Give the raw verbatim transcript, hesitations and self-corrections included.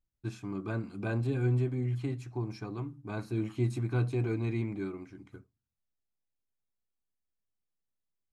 dışı mı? Ben bence önce bir ülke içi konuşalım. Ben size ülke içi birkaç yer önereyim diyorum çünkü.